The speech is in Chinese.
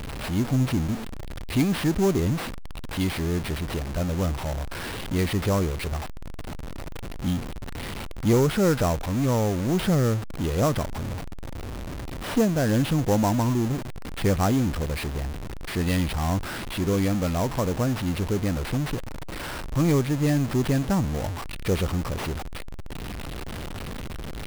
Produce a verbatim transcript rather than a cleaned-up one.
急功近利，平时多联系，即使只是简单的问候，也是交友之道。一，有事儿找朋友，无事儿也要找朋友。现代人生活忙忙碌碌，缺乏应酬的时间，时间一长，许多原本牢靠的关系就会变得松懈，朋友之间逐渐淡漠，这是很可惜的。